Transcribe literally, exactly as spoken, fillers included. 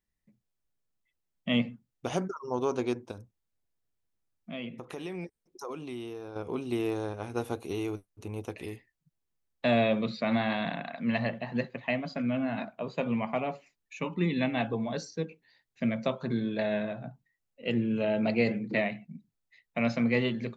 ايوه. بحب الموضوع ده جدا. ايوه. طب كلمني انت، قول لي قول لي اهدافك ايه ودنيتك ايه؟ آه بص، انا من أه- اهداف في الحياه مثلا ان انا اوصل لمرحله في شغلي اللي انا ابقى مؤثر في نطاق ال- المجال بتاعي. انا مثلا مجالي